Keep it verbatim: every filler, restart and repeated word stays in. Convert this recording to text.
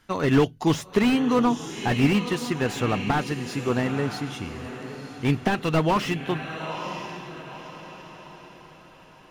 e lo costringono a dirigersi verso la base di Sigonella in Sicilia. Intanto da Washington